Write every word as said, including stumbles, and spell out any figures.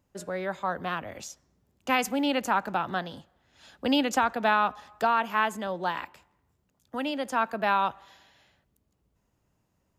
is where your heart matters. Guys, we need to talk about money. We need to talk about God has no lack. We need to talk about